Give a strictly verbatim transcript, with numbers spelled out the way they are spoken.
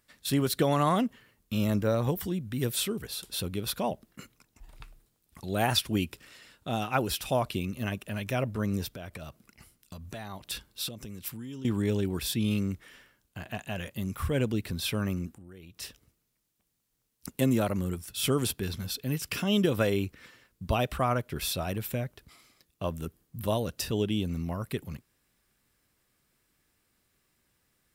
see what's going on, and uh, hopefully be of service. So give us a call. Last week, uh, I was talking, and I and I got to bring this back up, about something that's really, really we're seeing at, at an incredibly concerning rate in the automotive service business, and it's kind of a byproduct or side effect of the volatility in the market when it